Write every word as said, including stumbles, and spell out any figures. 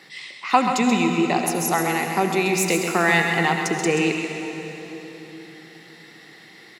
How do you be that Swiss Army knife? How do you stay current and up to date?